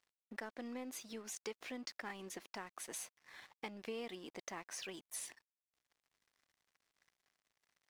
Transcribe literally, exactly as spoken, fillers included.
Governments use different kinds of taxes and vary the tax rates.